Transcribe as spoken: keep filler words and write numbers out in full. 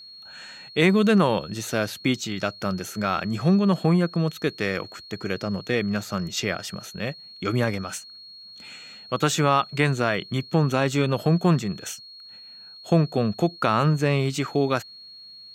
英語での実際はスピーチだったんですが、日本語の翻訳もつけて送ってくれたので、皆さんにシェアしますね。読み上げます。私は現在日本在住の香港人です。香港国家安全維持法が